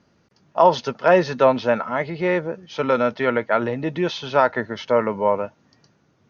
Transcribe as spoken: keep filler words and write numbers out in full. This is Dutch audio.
Als de prijzen dan zijn aangegeven, zullen natuurlijk alleen de duurste zaken gestolen worden.